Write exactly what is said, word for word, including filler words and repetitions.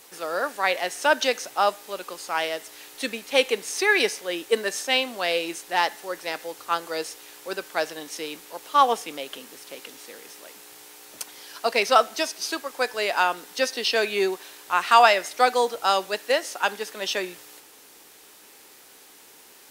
deserve, right, as subjects of political science, to be taken seriously in the same ways that, for example, Congress or the presidency or policymaking is taken seriously. Okay, so just super quickly, um, just to show you uh, how I have struggled uh, with this, I'm just going to show you